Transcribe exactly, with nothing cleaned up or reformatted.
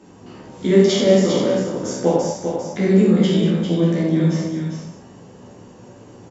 Either chess or sports, everything will change over ten years.